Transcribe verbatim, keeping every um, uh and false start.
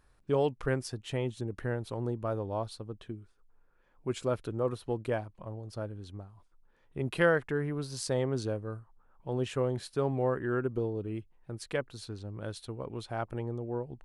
The old prince had changed in appearance only by the loss of a tooth, which left a noticeable gap on one side of his mouth. In character he was the same as ever, only showing still more irritability and skepticism as to what was happening in the world.